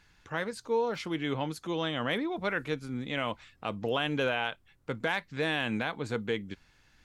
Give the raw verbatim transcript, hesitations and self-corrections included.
private school, or should we do homeschooling, or maybe we'll put our kids in, you know, a blend of that. But back then, that was a big